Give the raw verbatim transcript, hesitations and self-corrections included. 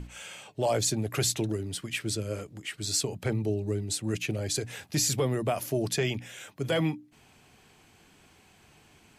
lives in the Crystal Rooms, which was a which was a sort of pinball rooms, Rich and I. So this is when we were about fourteen. But then